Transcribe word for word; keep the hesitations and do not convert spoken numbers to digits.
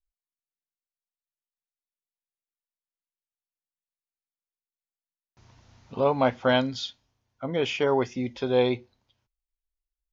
Hello my friends, I'm going to share with you today